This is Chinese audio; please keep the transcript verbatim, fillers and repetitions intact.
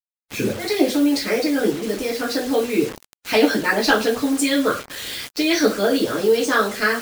是的。那这也说明茶叶这个领域的电商渗透率还有很大的上升空间嘛，这也很合理啊。因为像咖